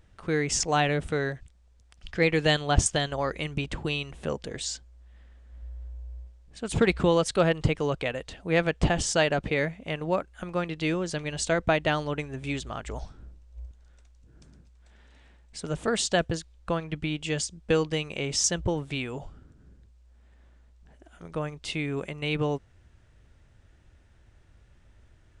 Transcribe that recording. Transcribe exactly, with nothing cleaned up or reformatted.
query slider for greater than, less than, or in between filters. So it's pretty cool. Let's go ahead and take a look at it. We have a test site up here, and what I'm going to do is I'm going to start by downloading the views module. So the first step is going to be just building a simple view. I'm going to enable